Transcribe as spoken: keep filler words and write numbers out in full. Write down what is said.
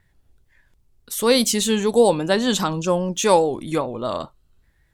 所以其实如果我们在日常中就有了